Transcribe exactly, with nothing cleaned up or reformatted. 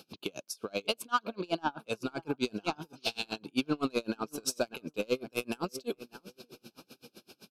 gets, right? It's not going to be enough. It's not going to be enough. Yeah. And even when they announced the second day, they announced it